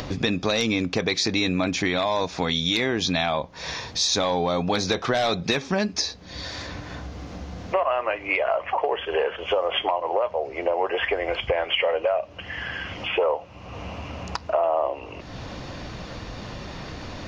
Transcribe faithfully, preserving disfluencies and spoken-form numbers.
We've been playing in Quebec City and Montreal for years now. So uh, was the crowd different? No, I mean, yeah, of course it is. It's on a smaller level. You know, we're just getting this band started out. So, um,